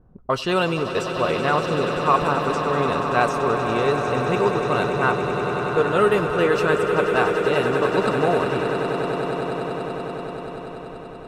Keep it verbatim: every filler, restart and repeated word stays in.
I'll show you what I mean with this play. Now it's going to the top half of the screen, as that's where he is, and take a look at what's going to happen. So the Notre Dame player tries to cut back in, but look at Mullen.